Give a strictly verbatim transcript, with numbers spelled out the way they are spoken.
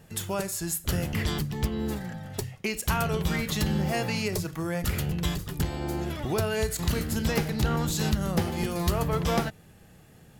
Twice as thick, it's out of reach and heavy as a brick. Well, it's quick to make a notion of your rubber bone.